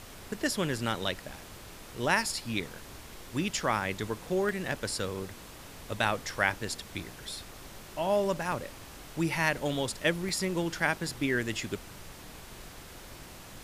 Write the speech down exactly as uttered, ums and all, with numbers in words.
But this one is not like that. Last year, we tried to record an episode about Trappist beers. All about it. We had almost every single Trappist beer that you could